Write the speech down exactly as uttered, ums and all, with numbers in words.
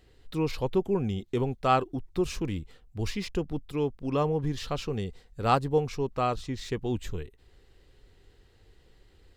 পুত্র সতকর্ণী এবং তার উত্তরসূরি বশিষ্ঠপুত্র পুলামভির শাসনে রাজবংশ তার শীর্ষে পৌঁছয়।